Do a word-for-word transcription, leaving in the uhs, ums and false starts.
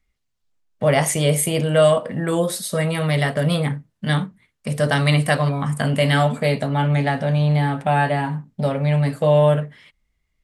por así decirlo, luz, sueño, melatonina, ¿no? Que esto también está como bastante en auge, tomar melatonina para dormir mejor.